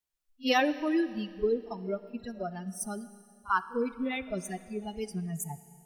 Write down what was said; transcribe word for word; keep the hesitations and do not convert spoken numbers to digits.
ইয়াৰ উপৰিও ডিগবৈৰ সংৰক্ষিত বনাঞ্চল পাকৈঢোঁৰাৰ প্ৰজাতিৰ বাবে জনাজাত।